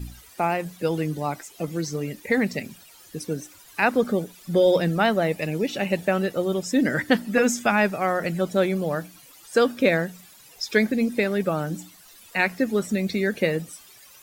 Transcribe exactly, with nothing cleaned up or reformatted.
five building blocks of resilient parenting. This was applicable in my life, and I wish I had found it a little sooner. Those five are, and he'll tell you more, self-care, strengthening family bonds, active listening to your kids,